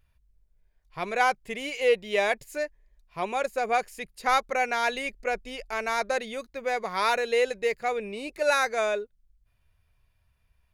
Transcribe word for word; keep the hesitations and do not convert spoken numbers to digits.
हमरा "three idiots" हमर सभक शिक्षा प्रणालीक प्रति अनादरयुक्त व्यवहार लेल देखब नीक लागल।